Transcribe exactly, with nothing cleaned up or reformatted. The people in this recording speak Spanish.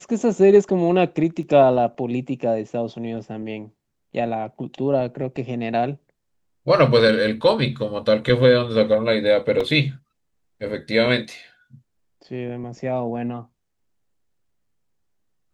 Es que esa serie es como una crítica a la política de Estados Unidos también y a la cultura, creo que general. Bueno, pues el, el cómic como tal que fue de donde sacaron la idea, pero sí, efectivamente. Sí, demasiado bueno.